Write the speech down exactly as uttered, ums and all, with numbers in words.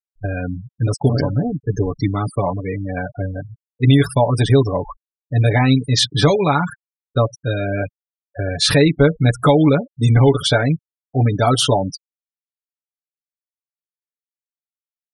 Um, en dat komt oh, ja. dan hè, door klimaatverandering. Uh, uh, in ieder geval, het is heel droog. En de Rijn is zo laag dat uh, uh, schepen met kolen die nodig zijn om in Duitsland